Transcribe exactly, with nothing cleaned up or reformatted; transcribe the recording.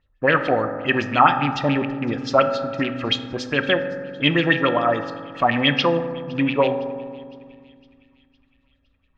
Therefore, it is not intended to be a substitute for specific, individualized financial, legal,